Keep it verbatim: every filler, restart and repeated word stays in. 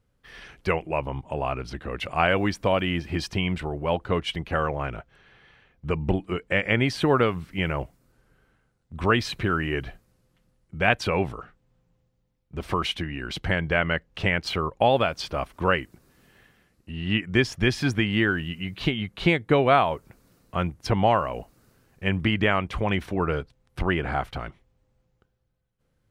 don't love him a lot as a coach. I always thought he, his teams were well coached in Carolina. The any sort of, you know, grace period, that's over. The first two years, pandemic, cancer, all that stuff, great. You, this this is the year you, you can't you can't go out on tomorrow and be down twenty-four to three at halftime.